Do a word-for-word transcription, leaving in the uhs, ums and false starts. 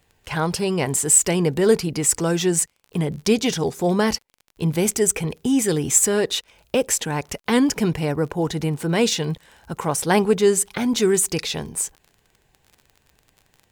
Counting and sustainability disclosures in a digital format, investors can easily search, extract and compare reported information across languages and jurisdictions.